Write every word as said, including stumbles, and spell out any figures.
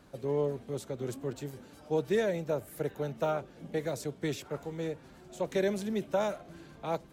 O pescador esportivo poder ainda frequentar, pegar seu peixe para comer. Só queremos limitar a